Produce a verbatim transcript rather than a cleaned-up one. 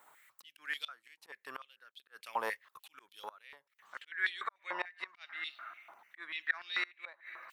ပြည်သူတွေကရွေးချယ်တင်မြှောက်လိုက်တာဖြစ်တဲ့အကြောင်းလဲအခုလိုပြောပါတယ်အထွေထွေရွေးကောက်ပွဲများကျင်းပပြီးပြည်ပြင်ပြောင်းလဲအတွက်